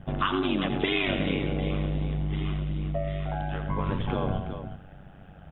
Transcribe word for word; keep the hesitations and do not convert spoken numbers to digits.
I'm in the building. Everyone, let's go.